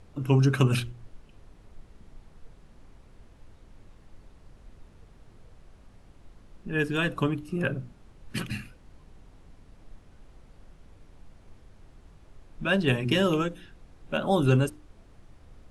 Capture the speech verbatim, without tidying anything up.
Atomcu kalır. Evet, gayet komikti ya. Bence yani genel olarak ben on üzerinden